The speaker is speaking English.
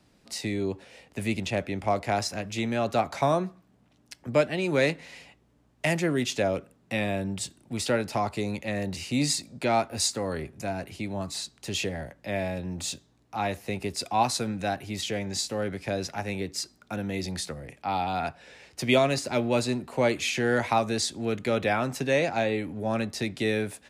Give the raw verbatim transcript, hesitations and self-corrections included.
to the Vegan Champion Podcast at gmail dot com. But anyway, Andrei reached out and we started talking, and he's got a story that he wants to share. And I think it's awesome that he's sharing this story because I think it's an amazing story. Uh, to be honest, I wasn't quite sure how this would go down today. I wanted to give